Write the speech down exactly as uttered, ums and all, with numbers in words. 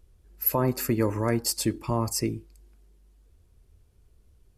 Fight for your right to party.